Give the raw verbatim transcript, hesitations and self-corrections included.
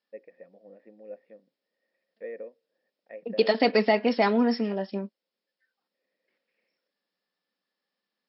de que seamos una simulación, pero... Ahí está. ¿Qué te hace pensar que seamos una simulación?